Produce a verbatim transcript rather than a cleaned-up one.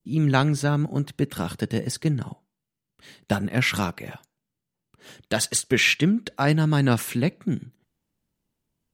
ihm langsam und betrachtete es genau. Dann erschrak er. »Das ist bestimmt einer meiner Flecken.«